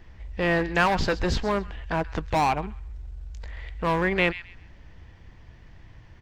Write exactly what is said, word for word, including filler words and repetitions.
And now we'll set this one at the bottom, and I'll rename